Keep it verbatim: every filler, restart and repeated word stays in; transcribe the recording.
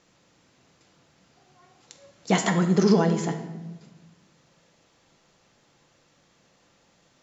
Я с тобой не дружу, Алиса.